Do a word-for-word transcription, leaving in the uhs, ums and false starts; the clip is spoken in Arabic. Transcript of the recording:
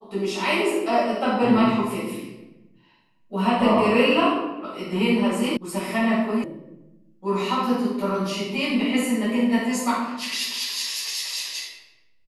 مش عايز آه، تبل ملح وفلفل. وهات اه. الجريلا، ادهنها زيت وسخنها كويس، وروح حاطط الترانشيتين بحيث انك انت تسمع